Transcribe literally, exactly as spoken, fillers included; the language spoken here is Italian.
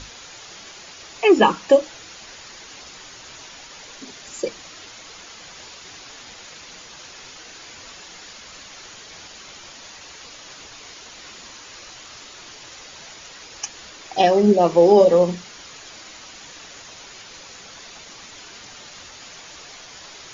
Esatto. Sì. È un lavoro.